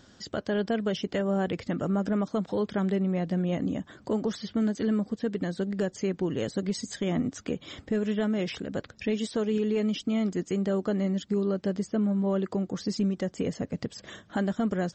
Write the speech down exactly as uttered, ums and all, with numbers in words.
პატარა დარბაზში ტევაარ იქნება, მაგრამ ახლა მხოლოდ რამდენიმე ადამიანია. კონკურსის მონაწილე მოხუცებიდან ზოგი გაციებულია, ზოგი სიცხიანიც კი. ბევრი რამე ეშლებათ. რეჟისორი ილია ნიშნიანიძე წინ და უკან ენერგიულად დადის და მომავალი კონკურსის იმიტაციას აკეთებს. ხანდახან ბრას